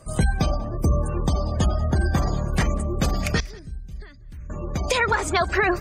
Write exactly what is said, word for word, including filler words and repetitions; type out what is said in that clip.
There was no proof.